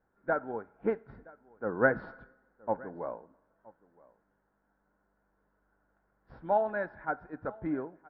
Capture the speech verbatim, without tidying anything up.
that will hit the rest of the world. Smallness has its appeal,